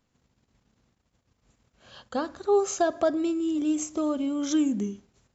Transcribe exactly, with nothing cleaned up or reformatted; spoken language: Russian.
как руссо подменили историю жиды